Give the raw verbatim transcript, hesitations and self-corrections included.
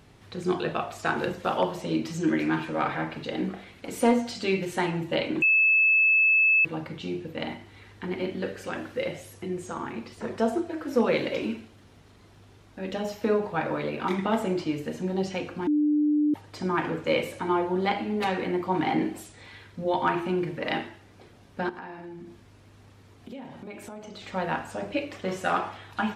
does not live up to standards, but obviously it doesn't really matter about packaging. It says to do the same thing, like a dupe of it, and it looks like this inside. So it doesn't look as oily, though it does feel quite oily. I'm buzzing to use this. I'm gonna take my tonight with this, and I will let you know in the comments what I think of it. But um, yeah, I'm excited to try that. So I picked this up. I